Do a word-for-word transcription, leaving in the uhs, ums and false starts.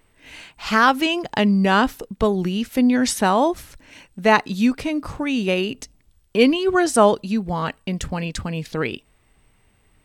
Having enough belief in yourself that you can create any result you want in twenty twenty-three.